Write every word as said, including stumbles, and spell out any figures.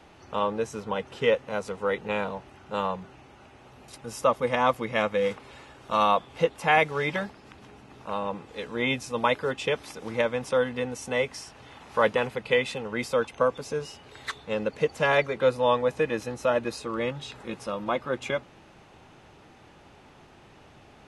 Um, this is my kit as of right now. Um, the stuff we have, we have a uh, pit tag reader. Um, it reads the microchips that we have inserted in the snakes for identification and research purposes. And the pit tag that goes along with it is inside the syringe. It's a microchip